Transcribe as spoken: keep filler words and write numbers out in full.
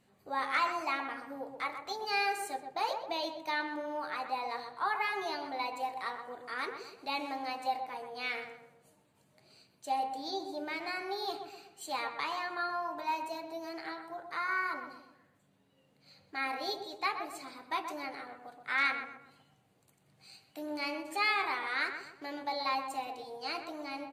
Wa'allamahu artinya sebaik-baik kamu adalah orang yang belajar Al-Quran dan mengajarkannya. Jadi gimana nih? Siapa yang mau belajar dengan Al-Quran? Mari kita bersahabat dengan Al-Quran dengan cara mempelajarinya dengan